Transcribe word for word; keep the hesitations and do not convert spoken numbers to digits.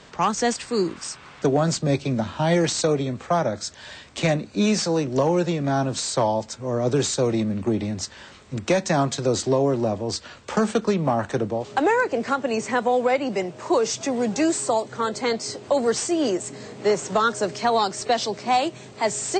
processed foods. The ones making the higher sodium products can easily lower the amount of salt or other sodium ingredients and get down to those lower levels, perfectly marketable. American companies have already been pushed to reduce salt content overseas. This box of Kellogg's Special K has six